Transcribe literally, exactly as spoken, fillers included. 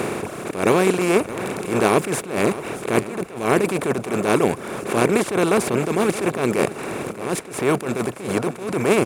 பரவாயில்லையே, இந்த ஆஃபீஸில் கட்டிடத்தை வாடகைக்கு எடுத்திருந்தாலும் ஃபர்னிச்சர் எல்லாம் சொந்தமாக வச்சுருக்காங்க. காஸ்ட் சேவ் பண்ணுறதுக்கு இது போதுமே.